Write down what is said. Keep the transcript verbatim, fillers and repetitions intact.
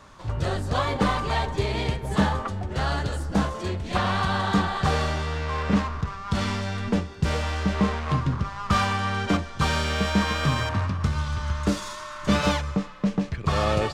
Дозволь наглядеться радостно в тебя.